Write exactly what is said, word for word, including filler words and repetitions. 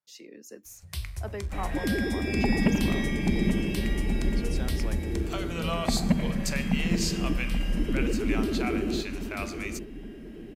issues. It's a big problem in the Mormon Church as well. So it sounds like over the last what ten years, I've been relatively unchallenged in the thousand meter.